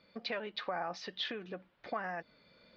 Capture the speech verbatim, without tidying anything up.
Mon territoire se trouve le point